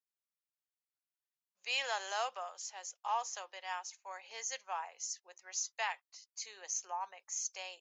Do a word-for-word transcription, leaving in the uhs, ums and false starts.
Villalobos has also been asked for his advice with respect to Islamic State.